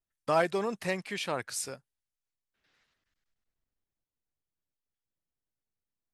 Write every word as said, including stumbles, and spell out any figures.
Dido'nun Thank You şarkısı.